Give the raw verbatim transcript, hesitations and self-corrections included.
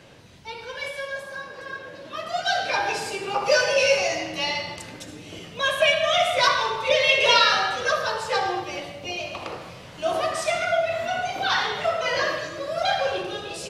E come sono stanca? Ma tu non capisci proprio niente. Ma se noi siamo più eleganti, lo facciamo per te. Lo facciamo per farti fare più bella figura con i tuoi amici